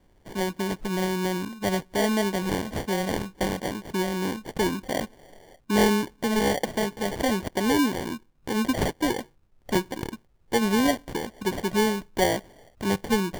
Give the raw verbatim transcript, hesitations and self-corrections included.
någonting för mig, men den är spännande, den här världen som jag nu finns. Men den här offentliga tjänstemännen, den visste tjänstemännen, den vet ju, för det ser ut, den är punkt